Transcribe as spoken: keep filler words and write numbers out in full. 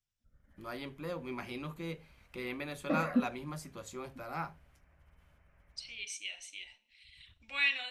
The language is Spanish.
No hay empleo. Me imagino que, que en Venezuela la misma situación estará. Sí, sí, así es. Bueno,